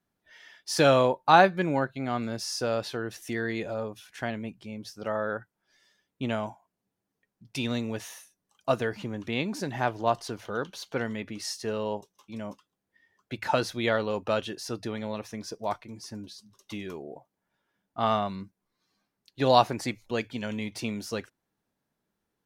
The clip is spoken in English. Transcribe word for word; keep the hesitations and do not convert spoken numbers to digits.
So I've been working on this uh, sort of theory of trying to make games that are, you know, dealing with other human beings and have lots of verbs, but are maybe still, you know, because we are low budget, still doing a lot of things that walking sims do. Um, you'll often see like, you know, new teams like